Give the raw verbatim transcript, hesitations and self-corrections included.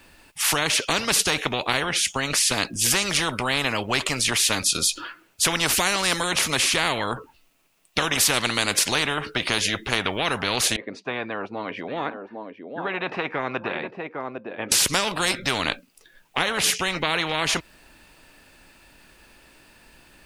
Fresh, unmistakable Irish Spring scent zings your brain and awakens your senses. So when you finally emerge from the shower thirty-seven minutes later, because you pay the water bill so you can stay in there as long as you want, as long as you want. You're ready to take on the day. Ready to take on the day. And smell great doing it. Irish Spring Body Wash